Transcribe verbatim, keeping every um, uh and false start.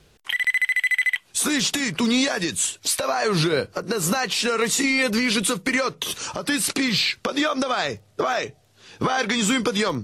Слышь ты, тунеядец, вставай уже! Однозначно Россия движется вперед, а ты спишь. Подъем давай, давай, давай, организуем подъем.